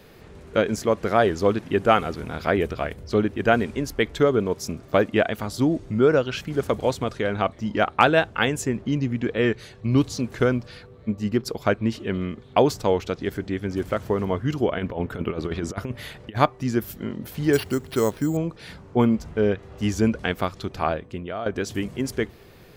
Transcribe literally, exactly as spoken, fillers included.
äh, in Slot drei, solltet ihr dann, also in der Reihe drei, solltet ihr dann den Inspekteur benutzen, weil ihr einfach so mörderisch viele Verbrauchsmaterialien habt, die ihr alle einzeln individuell nutzen könnt. Und die gibt es auch halt nicht im Austausch, dass ihr für defensive Flakfeuer nochmal Hydro einbauen könnt oder solche Sachen. Ihr habt diese vier Stück zur Verfügung und äh, die sind einfach total genial. Deswegen Inspekteur